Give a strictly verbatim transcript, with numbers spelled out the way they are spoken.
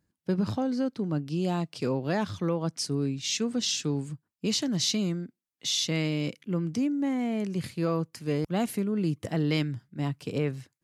ובכל זאת הוא מגיע כאורח לא רצוי, שוב ושוב. יש אנשים שלומדים לחיות ואולי אפילו להתעלם מהכאב.